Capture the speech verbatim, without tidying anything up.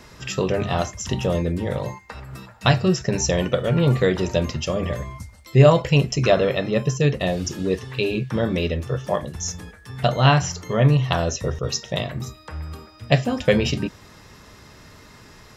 Children asks to join the mural. Aiko's concerned, but Remy encourages them to join her. They all paint together and the episode ends with a Mermaiden performance. At last, Remy has her first fans. I felt Remy should be